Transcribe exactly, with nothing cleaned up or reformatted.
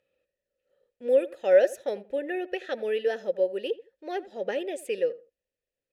মোৰ খৰচ সম্পূৰ্ণৰূপে সামৰি লোৱা হ'ব বুলি মই ভবাই নাছিলোঁ।